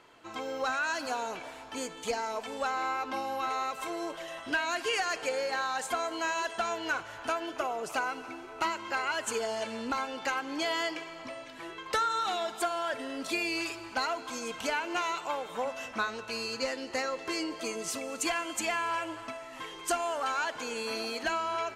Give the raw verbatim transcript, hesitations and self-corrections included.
不阿娘，一跳舞啊，摸啊舞，那去啊给啊送啊东啊，东到三百家钱万甘烟，多准去老几平啊恶好，忙伫连头边近输枪枪，做啊地落。